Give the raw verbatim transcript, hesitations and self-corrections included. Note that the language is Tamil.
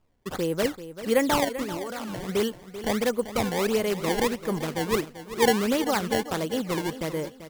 சேவை இரண்டாயிரத்தி ஓராம் ஆண்டில் சந்திரகுப்த மௌரியரை கௌரவிக்கும் வகையில் ஒரு நினைவு அஞ்சல் தலையை வெளியிட்டது.